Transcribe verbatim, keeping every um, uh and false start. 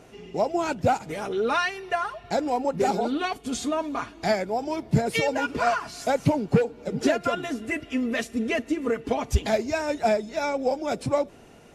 They are lying down. They love to slumber. In the past, journalists did investigative reporting.